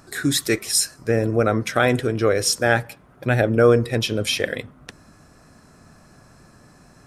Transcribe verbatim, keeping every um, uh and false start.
acoustics than when I'm trying to enjoy a snack and I have no intention of sharing.